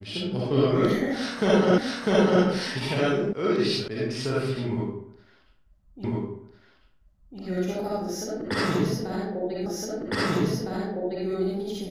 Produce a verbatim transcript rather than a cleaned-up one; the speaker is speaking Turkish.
Yani öyle işte. Benim kişisel fikrim bu. Bu. Yo, çok haklısın. Açıkçası ben orada haklısın. Açıkçası ben orada gördüğüm hiç